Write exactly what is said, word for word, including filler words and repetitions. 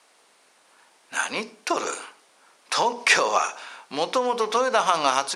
何言っとる。特許はもともと豊田藩が発